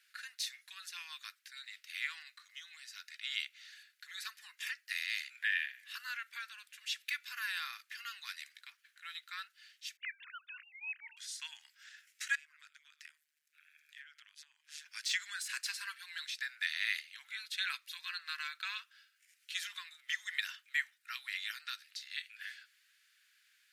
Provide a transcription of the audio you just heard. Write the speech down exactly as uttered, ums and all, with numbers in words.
큰 증권사와 같은 이 대형 금융회사들이 금융상품을 팔 때 네. 하나를 팔더라도 좀 쉽게 팔아야 편한 거 아닙니까? 그러니까 쉽게 써 프레임을 만든 것 같아요. 음, 예를 들어서 아, 지금은 사 차 산업혁명 시대인데 여기에서 제일 앞서가는 나라가 기술 강국 미국입니다. 미국라고 얘기를 한다든지 네.